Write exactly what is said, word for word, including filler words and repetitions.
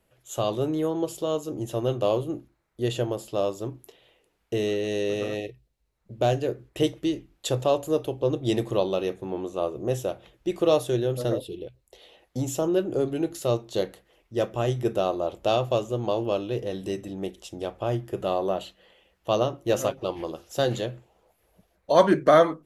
Sağlığın iyi olması lazım. İnsanların daha uzun yaşaması lazım. Hı hı. Ee, Bence tek bir çatı altında toplanıp yeni kurallar yapılmamız lazım. Mesela bir kural söylüyorum, Hı sen de hı. söyle. İnsanların ömrünü kısaltacak yapay gıdalar, daha fazla mal varlığı elde edilmek için yapay gıdalar falan Hı hı. yasaklanmalı. Sence? Abi ben